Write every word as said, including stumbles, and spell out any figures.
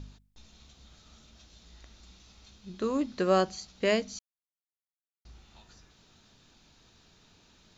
дудь двадцать пять